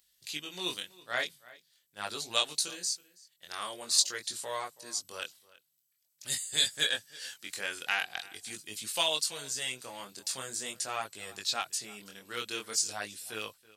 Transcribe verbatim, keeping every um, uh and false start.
keep it moving, right? Now, there's a level to this, and I don't want to stray too far off this, but because I, I, if you if you follow Twins Incorporated on the Twins Incorporated Talk and the Chop Team and the Real Deal versus How You Feel,